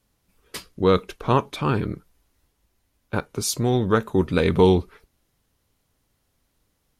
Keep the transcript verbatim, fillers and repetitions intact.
Worked part-time at the small record label